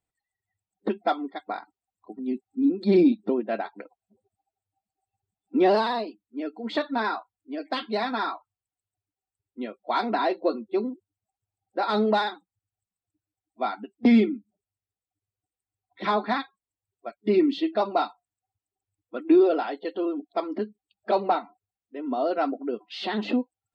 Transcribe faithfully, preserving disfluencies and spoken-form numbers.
thức tâm các bạn cũng như những gì tôi đã đạt được. Nhờ ai? Nhờ cuốn sách nào? Nhờ tác giả nào? Nhờ quảng đại quần chúng đã ân ban và được tìm khao khát và tìm sự công bằng và đưa lại cho tôi một tâm thức công bằng để mở ra một đường sáng suốt